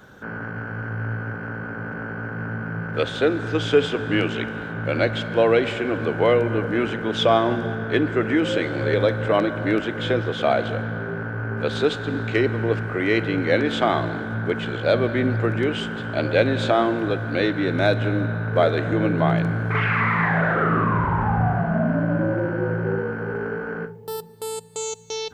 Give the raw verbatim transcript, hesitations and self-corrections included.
A synthesis of music, an exploration of the world of musical sound, introducing the electronic music synthesizer, a system capable of creating any sound which has ever been produced and any sound that may be imagined by the human mind.